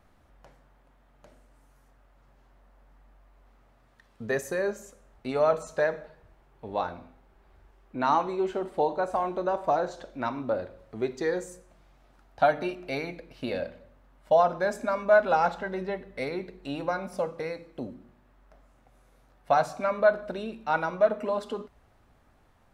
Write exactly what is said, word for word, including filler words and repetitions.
This is your step one. Now you should focus on to the first number, which is thirty-eight here. For this number, last digit eight, even, so take two. First number three, a number close to